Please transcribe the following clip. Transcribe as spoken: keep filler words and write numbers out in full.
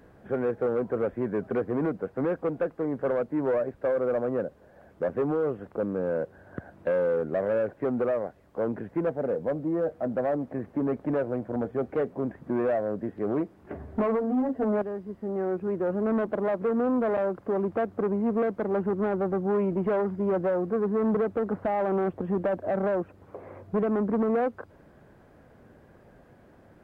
Son en estos momentos las siete y trece minutos. Primer contacto informativo a esta hora de la mañana. Lo hacemos con eh, eh, la redacción de la radio, con Cristina Ferrer. Bon dia. Endavant, Cristina, quina és la informació? Què constituirà la notícia avui? Molt bon dia, senyores i senyors oïdors. Anem a parlar breument de l'actualitat previsible per la jornada d'avui, dijous, dia deu de desembre, pel que fa a la nostra ciutat, a Reus. Mirem en primer lloc